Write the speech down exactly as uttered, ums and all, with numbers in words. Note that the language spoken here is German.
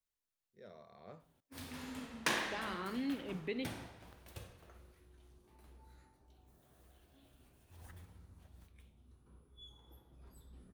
Ja. Dann bin ich...